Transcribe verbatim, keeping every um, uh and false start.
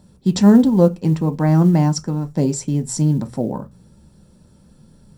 He turned to look into a brown mask of a face he had seen before.